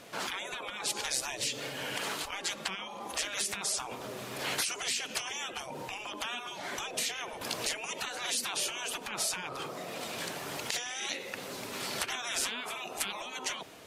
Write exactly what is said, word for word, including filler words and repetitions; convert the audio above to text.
Ainda mais, presidente, o edital de licitação, substituindo um modelo antigo de muitas licitações do passado, que priorizavam valor de